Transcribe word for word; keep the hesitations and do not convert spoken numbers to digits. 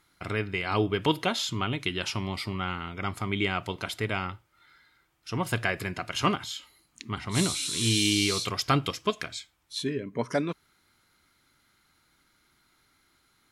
red de A V Podcast, ¿vale? Que ya somos una gran familia podcastera. Somos cerca de treinta personas, más o menos, y otros tantos podcasts. Sí, en podcast no.